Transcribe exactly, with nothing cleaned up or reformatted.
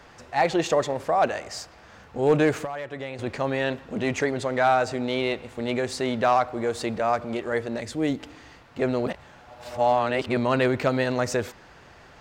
It actually starts on Fridays. We'll do Friday after games. We come in, we do treatments on guys who need it. If we need to go see Doc, we go see Doc and get ready for the next week. Give them the week. On Monday we come in, like I said,